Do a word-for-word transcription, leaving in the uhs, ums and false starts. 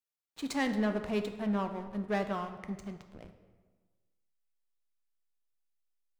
She turned another page of her novel and read on contentedly.